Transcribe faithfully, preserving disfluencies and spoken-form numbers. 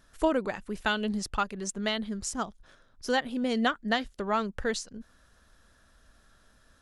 photograph we found in his pocket is the man himself, so that he may not knife the wrong person.